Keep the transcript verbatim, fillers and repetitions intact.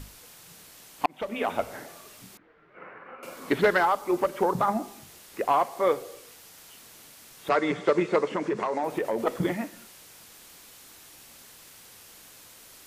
हम सभी आहत हैं। इसलिए मैं आपके ऊपर छोड़ता हूं कि आप सारी सभी सदस्यों की भावनाओं से अवगत हुए हैं।